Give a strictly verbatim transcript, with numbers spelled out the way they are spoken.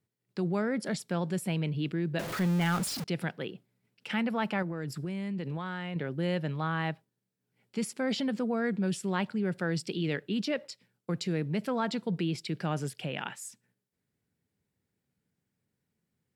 The words are spelled the same in Hebrew, but pronounced differently, kind of like our words wind and wind or live and live. This version of the word most likely refers to either Egypt or to a mythological beast who causes chaos.